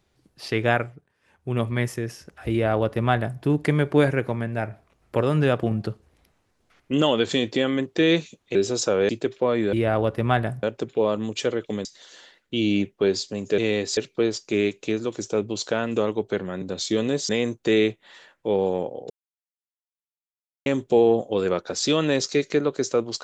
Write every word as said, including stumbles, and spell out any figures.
llegar unos meses ahí a Guatemala. ¿Tú qué me puedes recomendar? ¿Por dónde apunto? No, definitivamente es a saber si te puedo ayudar, Y a Guatemala. te puedo dar muchas recomendaciones. Y pues me interesa saber pues qué, qué es lo que estás buscando, algo permanente o tiempo o de vacaciones, ¿qué, qué es lo que estás buscando?